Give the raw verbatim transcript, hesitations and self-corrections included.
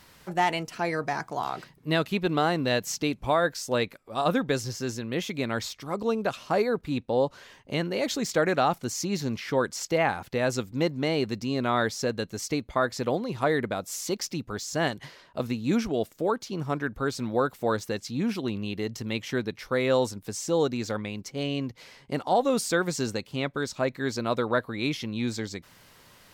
that entire backlog. Now, keep in mind that state parks, like other businesses in Michigan, are struggling to hire people, and they actually started off the season short-staffed. As of mid-May, the D N R said that the state parks had only hired about sixty percent of the usual fourteen hundred person workforce that's usually needed to make sure the trails and facilities are maintained, and all those services that campers, hikers, and other recreation users